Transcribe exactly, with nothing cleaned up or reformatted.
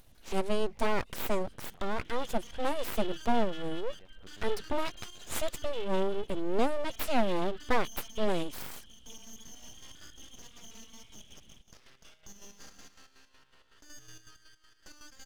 Heavy dark silks are out of place in a ballroom, and black should be worn in no material but lace.